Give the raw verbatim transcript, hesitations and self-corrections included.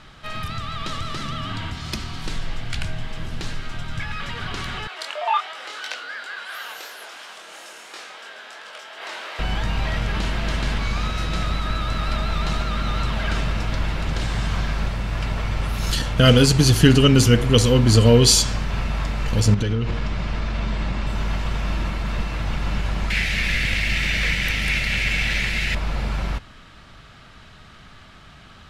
Ja, da ist ein bisschen viel drin, deswegen guckt das auch ein bisschen raus. Aus dem Deckel.